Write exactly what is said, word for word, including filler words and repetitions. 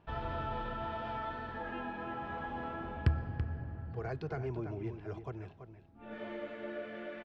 Por alto también voy muy bien, a los córneres.